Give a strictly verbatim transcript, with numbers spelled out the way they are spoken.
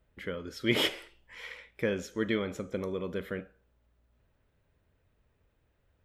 intro this week because we're doing something a little different.